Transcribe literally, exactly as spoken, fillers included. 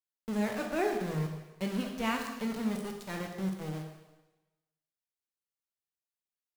"They're a burglar," and he dashed into Missus Chatterton's room.